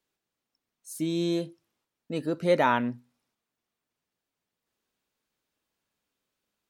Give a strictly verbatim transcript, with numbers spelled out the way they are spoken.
สี่นี่คือเพดาน